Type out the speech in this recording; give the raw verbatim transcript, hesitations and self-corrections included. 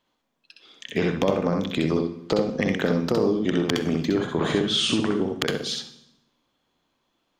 El barman quedó tan encantado que le permitió escoger su recompensa.